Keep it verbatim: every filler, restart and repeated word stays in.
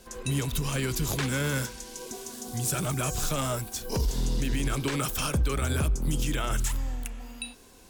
میام تو حیاط خونه میزنم لبخند، میبینم دو نفر دارن لب میگیرن.